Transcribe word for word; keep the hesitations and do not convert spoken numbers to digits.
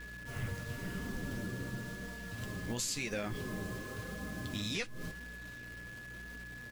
We'll see, though. Yep.